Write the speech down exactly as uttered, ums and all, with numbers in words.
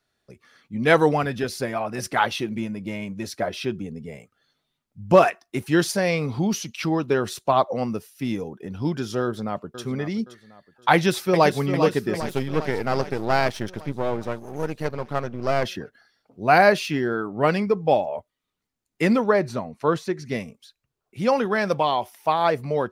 You never want to just say, oh, this guy shouldn't be in the game. This guy should be in the game. But if you're saying who secured their spot on the field and who deserves an opportunity, I just feel I like just when feel you look at this, like, so you look at, and I looked at last year's, because people are always like, well, what did Kevin O'Connell do last year? Last year, running the ball in the red zone, first six games, he only ran the ball five more